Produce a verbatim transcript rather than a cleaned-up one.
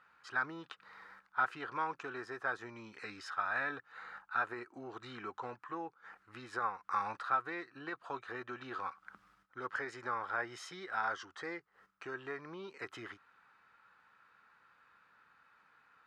islamique, affirmant que les États-Unis et Israël avaient ourdi le complot visant à entraver les progrès de l'Iran. Le président Raïssi a ajouté que l'ennemi est irrité.